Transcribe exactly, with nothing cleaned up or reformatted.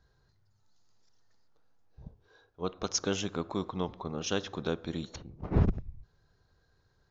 Вот подскажи, какую кнопку нажать, куда перейти?